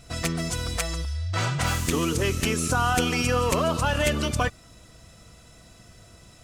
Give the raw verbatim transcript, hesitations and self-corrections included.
दूल्हे की सालियों हरे दुपट्टे